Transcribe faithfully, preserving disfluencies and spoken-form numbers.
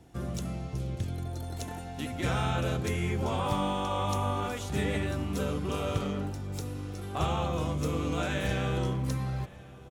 You gotta be washed in the blood of the Lamb.